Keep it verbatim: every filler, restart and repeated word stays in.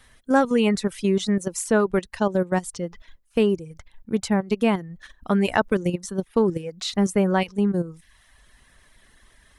Lovely interfusions of sobered colour rested, faded, returned again, on the upper leaves of the foliage as they lightly moved.